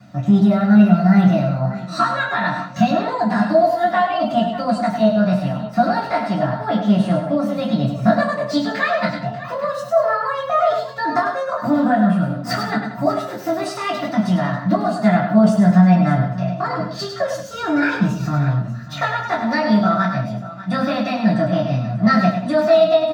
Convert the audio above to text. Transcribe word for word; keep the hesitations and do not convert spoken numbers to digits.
聞いてやらないではないけれども、花から天皇を打倒するために決闘した政党ですよ。その人たちが皇位継承をこうすべきです。そんなこと聞き返んなくて、皇室を守りたい人だけが考えましょうよ。そんな皇室潰したい人たちがどうしたら皇室のためになるって、あの聞く必要ないです。そんなの聞かなくたって何言うか分かってるんですよ。女性天皇、女系天皇、なぜ女性天